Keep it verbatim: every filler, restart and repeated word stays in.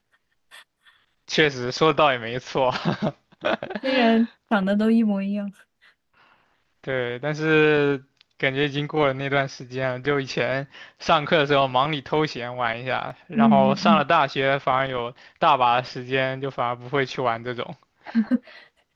确实说的倒也没错。虽然长得都一模一样。对，但是感觉已经过了那段时间了。就以前上课的时候忙里偷闲玩一下，然后上了嗯嗯，大学反而有大把的时间，就反而不会去玩这种。